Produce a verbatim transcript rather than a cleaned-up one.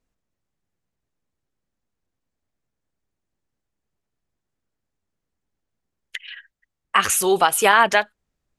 Ach, sowas, ja, da,